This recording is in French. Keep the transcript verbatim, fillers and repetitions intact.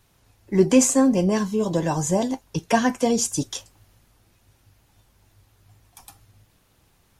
Le dessin des nervures de leurs ailes est caractéristique.